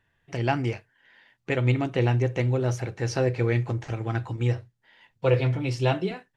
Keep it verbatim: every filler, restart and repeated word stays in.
Tailandia, pero mínimo en Tailandia tengo la certeza de que voy a encontrar buena comida. Por ejemplo, en Islandia